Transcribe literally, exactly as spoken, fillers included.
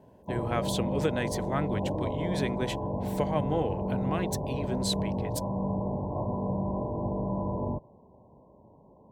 who have some other native language but use English far more and might even speak it.